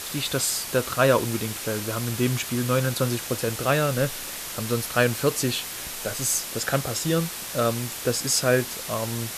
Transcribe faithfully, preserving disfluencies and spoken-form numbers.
sich, dass der Dreier unbedingt fällt. Wir haben in dem Spiel neunundzwanzig Prozent Dreier, ne? Haben sonst dreiundvierzig. Das ist, das kann passieren. Ähm, das ist halt, ähm,